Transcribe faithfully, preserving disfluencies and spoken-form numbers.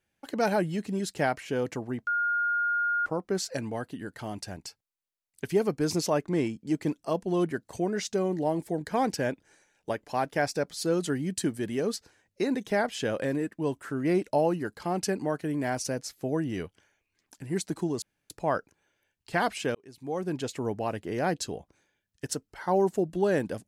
Talk about how you can use Capsho to repurpose and market your content. If you have a business like me, you can upload your cornerstone long-form content, like podcast episodes or YouTube videos, into Capsho, and it will create all your content marketing assets for you. And here's the coolest part. Capsho is more than just a robotic A I tool. It's a powerful blend of